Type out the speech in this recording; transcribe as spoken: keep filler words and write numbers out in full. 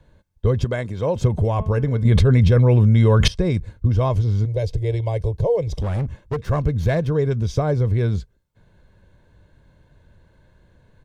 Deutsche Bank is also cooperating with the Attorney General of New York State, whose office is investigating Michael Cohen's claim that Trump exaggerated the size of his